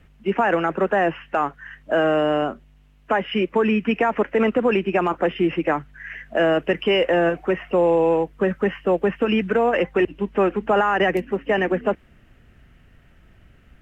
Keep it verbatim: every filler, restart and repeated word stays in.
di fare una protesta eh, paci- politica, fortemente politica ma pacifica. Uh, perché uh, questo, que- questo, questo libro e quel, tutto, tutta l'area che sostiene questa